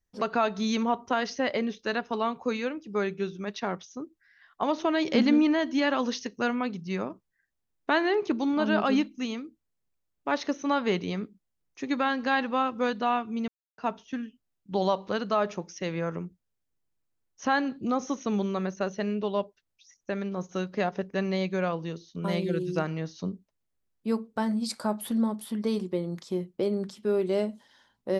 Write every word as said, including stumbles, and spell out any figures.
mutlaka giyeyim. Hatta işte en üstlere falan koyuyorum ki böyle gözüme çarpsın. Ama sonra Hı elim hı, yine diğer alıştıklarıma gidiyor. Ben dedim ki bunları anladım. ayıklayayım, başkasına vereyim. Çünkü ben galiba böyle daha mini kapsül dolapları daha çok seviyorum. Sen nasılsın bununla mesela? Senin dolap sistemin nasıl? Kıyafetlerini neye göre alıyorsun? Neye göre Ay düzenliyorsun? yok, ben hiç kapsül mapsül değil benimki. Benimki böyle